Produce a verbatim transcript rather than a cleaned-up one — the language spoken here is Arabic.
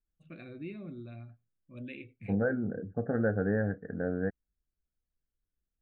الفترة الإعدادية ولا ولا إيه؟ والله الفترة الإعدادية الإعدادية